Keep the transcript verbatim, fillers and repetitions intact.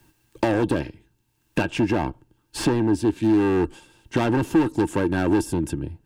all day. That's your job. Same as if you're driving a forklift right now listening to me.